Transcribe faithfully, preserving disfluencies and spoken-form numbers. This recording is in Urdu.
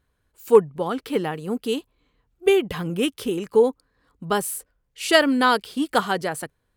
فٹ بال کھلاڑیوں کے بے ڈھنگے کھیل کو بس شرمناک ہی کہا جا سکتا ہے۔